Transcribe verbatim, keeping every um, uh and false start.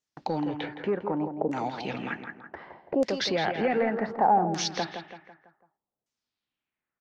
koonnut Kirkon ikkunaohjelman. Kiitoksia jälleen tästä aamusta.